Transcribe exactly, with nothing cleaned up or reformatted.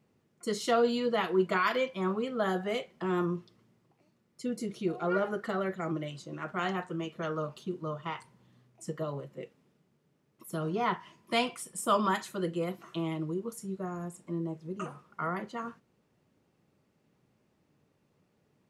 to show you that we got it and we love it. Um, too, too cute. I love the color combination. I probably have to make her a little cute little hat to go with it. So yeah, thanks so much for the gift, and we will see you guys in the next video. All right, y'all?